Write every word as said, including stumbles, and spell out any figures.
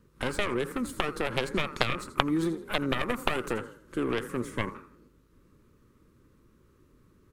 As our reference photo has no clouds, I'm using another photo to reference from.